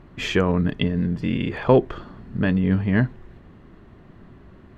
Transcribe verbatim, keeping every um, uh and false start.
shown in the help menu here.